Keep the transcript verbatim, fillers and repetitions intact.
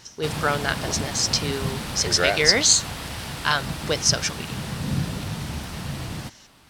We've grown that business to six Congrats. figures um, with social media.